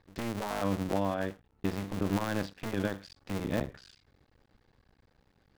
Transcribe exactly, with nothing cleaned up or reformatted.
dy on y is equal to minus p of x dx.